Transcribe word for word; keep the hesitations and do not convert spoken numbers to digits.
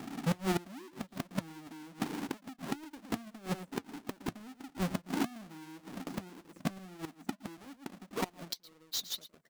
relationship with